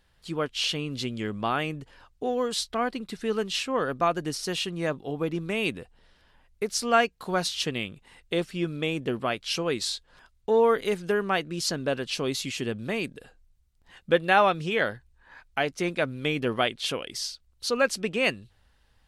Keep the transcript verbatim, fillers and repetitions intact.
you are changing your mind or starting to feel unsure about the decision you have already made. It's like questioning if you made the right choice or if there might be some better choice you should have made. But now I'm here. I think I've made the right choice. So let's begin.